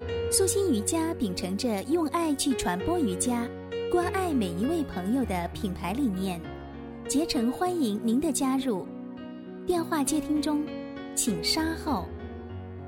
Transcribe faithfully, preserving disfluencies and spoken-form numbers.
素心瑜伽秉承着用爱去传播瑜伽，关爱每一位朋友的品牌理念，竭诚欢迎您的加入。电话接听中，请稍后。